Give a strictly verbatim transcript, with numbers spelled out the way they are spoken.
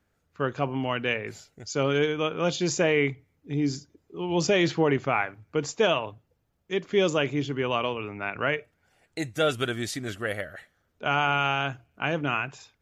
for a couple more days. So let's just say he's, we'll say he's forty-five, but still, it feels like he should be a lot older than that, right? It does, but have you seen his gray hair? Uh, I have not.